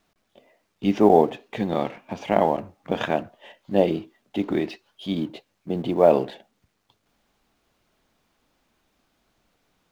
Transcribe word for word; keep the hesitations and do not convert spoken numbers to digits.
I ddod, cyngor, athrawon, bychan, neu, digwydd, hyd, mynd i weld.